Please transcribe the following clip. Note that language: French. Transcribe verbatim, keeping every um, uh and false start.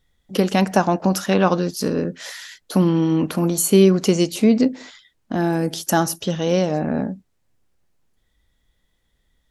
quelqu'un que tu as rencontré lors de te, ton, ton lycée ou tes études euh, qui t'a inspiré euh...